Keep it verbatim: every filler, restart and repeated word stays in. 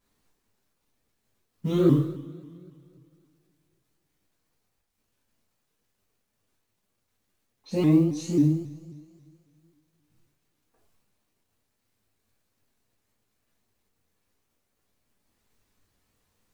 Hum. Sim, sim.